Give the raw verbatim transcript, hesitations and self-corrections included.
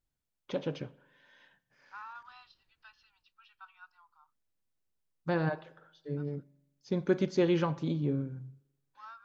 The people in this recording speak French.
Cha-cha-cha. Ah ouais, je l'ai vu passer, mais du coup, j'ai pas regardé encore. Bah, tu- c'est c'est une petite série gentille. euh.